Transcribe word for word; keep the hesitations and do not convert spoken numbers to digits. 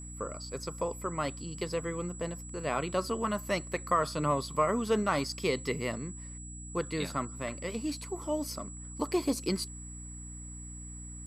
for us. It's a vote for Mikey. He gives everyone the benefit of the doubt. He doesn't want to think that Carson Hocevar, who's a nice kid to him, would do yeah. something. He's too wholesome. Look at his Inst-